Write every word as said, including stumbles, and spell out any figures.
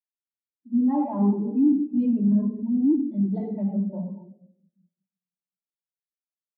Gulai daun ubi, kuih benang smoothies, and black pepper pork.